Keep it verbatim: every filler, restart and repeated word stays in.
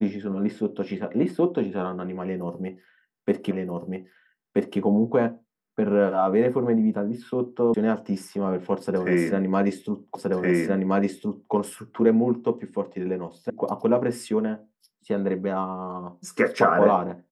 ci sono lì sotto, ci, lì sotto ci saranno animali enormi, perché enormi, perché comunque per avere forme di vita lì sotto è altissima, per forza devono sì. essere animali, stru- devono sì. essere animali stru- con strutture molto più forti delle nostre. A quella pressione si andrebbe a schiacciare.